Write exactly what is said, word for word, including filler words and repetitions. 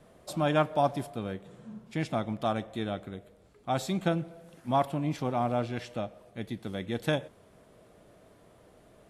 ասում է իրար պատիվ տվեք, չի նշանակում տարեք կերակրեք, այսինքն մարդուն ինչ որ անհրաժեշտ է, դա տվեք, եթե